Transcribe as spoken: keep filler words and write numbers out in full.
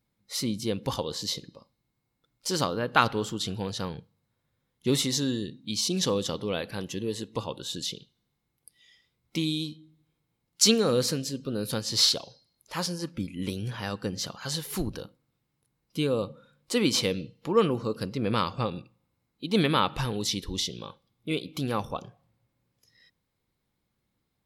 是一件不好的事情吧。至少在大多数情况下，尤其是以新手的角度来看，绝对是不好的事情。第一，金额甚至不能算是小，它甚至比零还要更小，它是负的。第二，这笔钱不论如何肯定没办法换，一定没办法判无期徒刑嘛，因为一定要还。